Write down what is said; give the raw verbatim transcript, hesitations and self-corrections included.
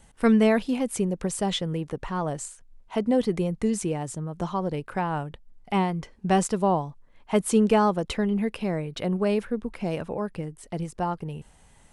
From there he had seen the procession leave the palace, had noted the enthusiasm of the holiday crowd, and, best of all, had seen Galva turn in her carriage and wave her bouquet of orchids at his balcony.